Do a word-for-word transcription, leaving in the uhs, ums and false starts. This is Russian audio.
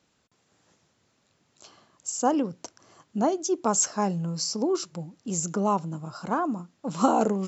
салют найди пасхальную службу из главного храма вооруженных